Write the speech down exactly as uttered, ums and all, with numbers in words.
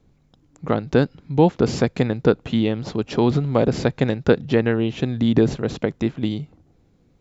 Granted, both the second and third P Ms were chosen by the second and third generation leaders respectively.